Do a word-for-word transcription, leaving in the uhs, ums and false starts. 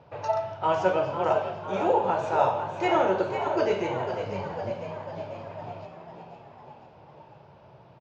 あ、そうか、ほら、色がさ、手の色と濃く出てるんだよね。